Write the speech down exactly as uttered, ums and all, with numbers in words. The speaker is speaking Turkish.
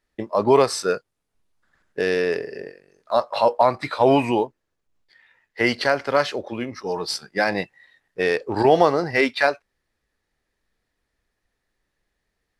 agorası, e, a, antik havuzu, heykeltıraş okuluymuş orası. Yani e, Roma'nın heykel